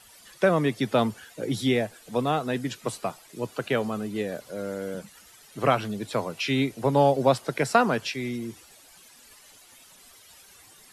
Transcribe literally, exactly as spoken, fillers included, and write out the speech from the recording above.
темам, які там є, вона найбільш проста. От таке у мене є е, враження від цього. Чи воно у вас таке саме, чи...